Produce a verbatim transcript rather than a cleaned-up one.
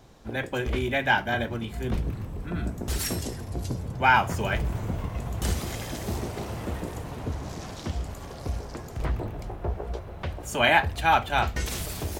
ได้เปิร์ก อี ได้ดาบได้อะไรพวกนี้ขึ้นว้าวสวยสวยอะชอบชอบ